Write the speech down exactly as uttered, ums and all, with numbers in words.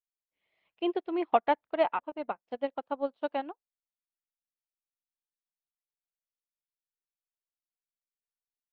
কিন্তু তুমি হঠাৎ করে আভাবে বাচ্চাদের কথা বলছো কেন?